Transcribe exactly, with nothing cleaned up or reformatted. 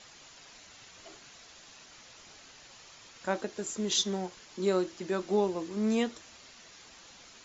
как это смешно делать тебя голову нет